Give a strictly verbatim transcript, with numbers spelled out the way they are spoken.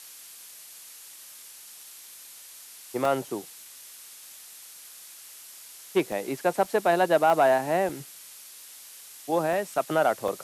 हिमांशु। ठीक है, इसका सबसे पहला जवाब आया है, वो है सपना राठौर का।